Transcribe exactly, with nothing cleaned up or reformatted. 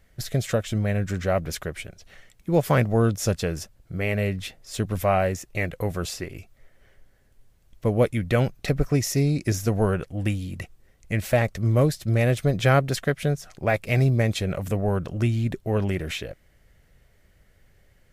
with construction manager job descriptions. You will find words such as manage, supervise, and oversee. But what you don't typically see is the word lead. In fact, most management job descriptions lack any mention of the word lead or leadership.